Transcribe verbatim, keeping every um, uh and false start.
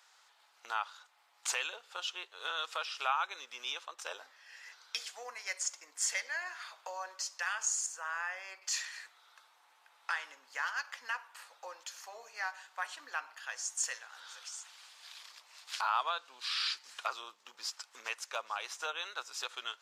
nach Celle äh, verschlagen, in die Nähe von Celle? Ich wohne jetzt in Celle und das seit einem Jahr knapp und vorher war ich im Landkreis Celle ansässig. Aber du, also du bist Metzgermeisterin, das ist ja für eine